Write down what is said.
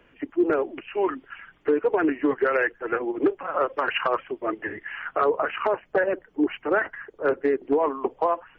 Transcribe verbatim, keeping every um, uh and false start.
يكون أصول بطبعا الجوجراء لو نبقى بأشخاص وبعدين أو أشخاص بعد مشترك بدول اللقاء